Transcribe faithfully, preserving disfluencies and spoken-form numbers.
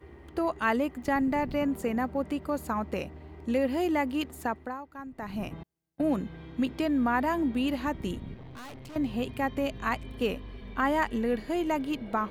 ᱛᱚ ᱟᱞᱮᱠᱡᱟᱱᱰᱟᱨ ᱨᱮᱱ ᱥᱮᱱᱟᱯᱚᱛᱤ ᱠᱚ ᱥᱟᱣᱛᱮ ᱞᱟᱹᱲᱦᱟᱹᱭ ᱞᱟᱹᱜᱤᱫ ᱥᱟᱯᱲᱟᱣ ᱠᱟᱱ ᱛᱟᱦᱮᱸ ᱩᱱ ᱢᱤᱫᱴᱮᱱ ᱢᱟᱨᱟᱝ ᱵᱤᱨ ᱦᱟᱹᱛᱤ ᱟᱡ ᱴᱷᱮᱱ ᱦᱮᱡ ᱠᱟᱛᱮ ᱟᱡ ᱜᱮ ᱟᱭᱟᱜ ᱞᱟᱹᱲᱦᱟᱹᱭ ᱞᱟᱹᱜᱤᱫ ᱵᱟᱦᱚ